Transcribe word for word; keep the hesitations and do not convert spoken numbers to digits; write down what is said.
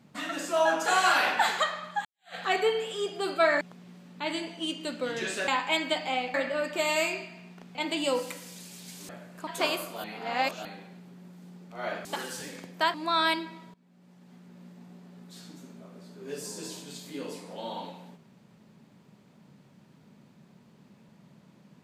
did this all the time. I didn't eat the bird. I didn't eat the bird. Yeah, and the egg, okay? And the yolk. Taste. Alright, we're singing. That one. This, this just feels wrong.